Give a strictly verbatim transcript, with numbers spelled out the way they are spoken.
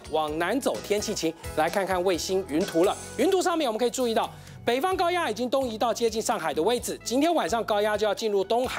往南走，天气晴。来看看卫星云图了，云图上面我们可以注意到，北方高压已经东移到接近上海的位置，今天晚上高压就要进入东海。